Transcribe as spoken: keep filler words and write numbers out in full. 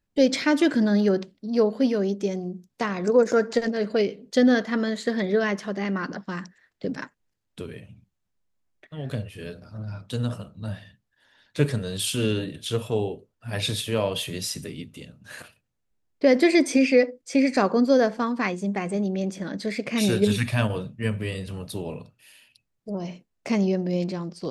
对，差距可能有有会有一点大。如果说真的会真的他们是很热爱敲代码的话，对吧？对，那我感觉啊，真的很累，这可能是之后还是需要学习的一点。对，就是其实其实找工作的方法已经摆在你面前了，就是看你是，只愿不是看我愿不愿意这么做了。对，看你愿不愿意这样做。